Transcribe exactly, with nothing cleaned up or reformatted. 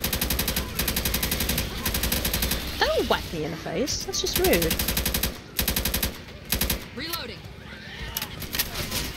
Don't whack me in the face. That's just rude. Reloading.